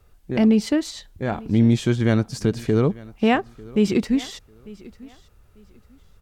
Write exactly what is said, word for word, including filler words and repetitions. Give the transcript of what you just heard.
Ja. En die zus? Ja, mijn zus die woont een straat verderop. Ja, die is uit huis.